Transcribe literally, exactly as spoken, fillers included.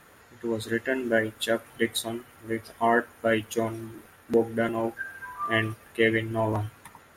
It was written by Chuck Dixon with art by Jon Bogdanove and Kevin Nowlan.